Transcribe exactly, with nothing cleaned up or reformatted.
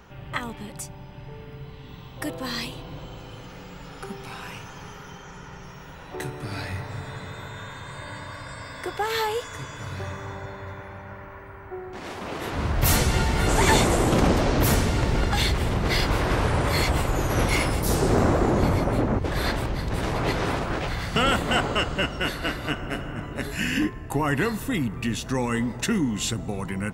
Albert, goodbye. Goodbye. Goodbye. Goodbye. Goodbye. Quite a feat destroying two subordinate